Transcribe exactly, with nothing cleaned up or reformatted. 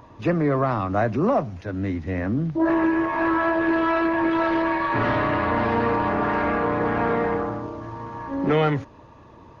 Jimmy around. I'd love to meet him. No, I'm...